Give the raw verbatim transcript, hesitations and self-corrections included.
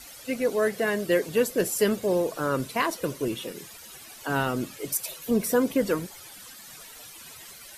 to get work done. They're just the simple um, task completion. Um, it's taking some kids a